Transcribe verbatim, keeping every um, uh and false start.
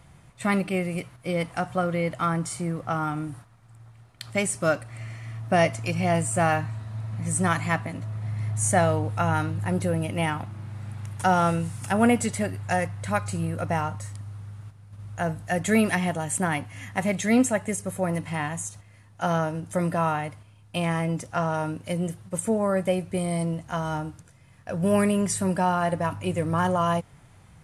trying to get it, it uploaded onto um, Facebook, but it has uh, has not happened. So um, I'm doing it now. Um, I wanted to t uh, talk to you about a, a dream I had last night. I've had dreams like this before in the past um, from God, and um, and before they've been um, warnings from God about either my life